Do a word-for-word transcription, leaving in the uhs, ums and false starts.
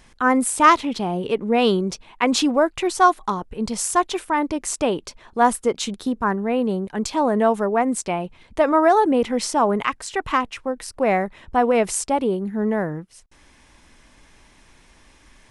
On Saturday, it rained, and she worked herself up into such a frantic state, lest it should keep on raining until and over Wednesday, that Marilla made her sew an extra patchwork square by way of steadying her nerves.